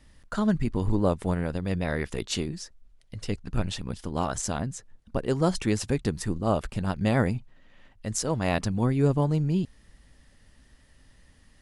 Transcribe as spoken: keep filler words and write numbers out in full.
Common people who love one another may marry if they choose, and take the punishment which the law assigns, but illustrious victims who love cannot marry, and so, my Auntie Moore, you have only me.